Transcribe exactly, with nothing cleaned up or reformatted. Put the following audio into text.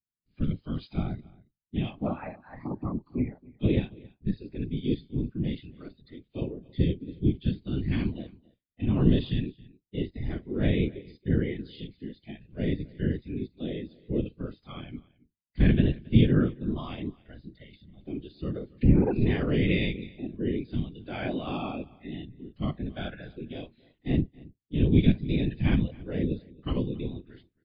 for the first time. Yeah. Well, I, I hope I'm clear. Oh, yeah, yeah. This is going to be useful information for us to take forward, too, because we've just done Hamlet, and our mission is to have Ray experience Shakespeare's canon. Ray is experiencing these plays for the first time, kind of in a theater of the mind presentation. Like I'm just sort of narrating and reading some of the dialogue, and we're talking about it as we go. And, and you know, we got to the end of Hamlet. Ray was probably the only person